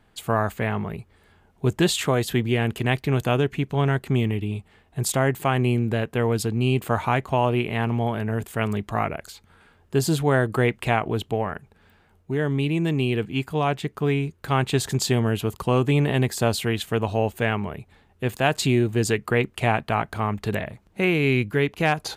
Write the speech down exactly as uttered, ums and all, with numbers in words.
for our family. With this choice, we began connecting with other people in our community and started finding that there was a need for high-quality animal and earth-friendly products. This is where Grape Cat was born. We are meeting the need of ecologically conscious consumers with clothing and accessories for the whole family. If that's you, visit grape cat dot com today. Hey, Grape Cats!